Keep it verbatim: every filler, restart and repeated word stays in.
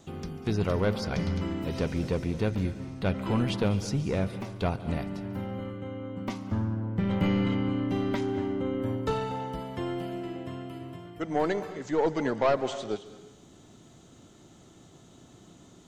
Visit our website at w w w dot cornerstone c f dot net. Good morning. If you'll open your Bibles to the